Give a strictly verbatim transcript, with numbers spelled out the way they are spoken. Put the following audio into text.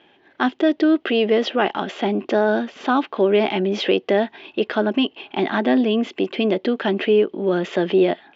After two previous right-of-centre South Korean administrators, economic and other links between the two countries were severed.